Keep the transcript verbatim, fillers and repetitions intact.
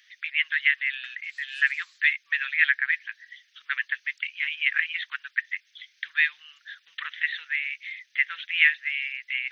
Viniendo ya en el, en el avión me dolía la cabeza, fundamentalmente, y ahí, ahí es cuando empecé. Tuve un, un proceso de, de dos días de, de